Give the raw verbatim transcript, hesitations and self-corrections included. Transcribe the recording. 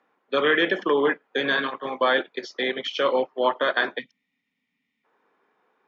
The radiator fluid in an automobile is a mixture of water and ethanol.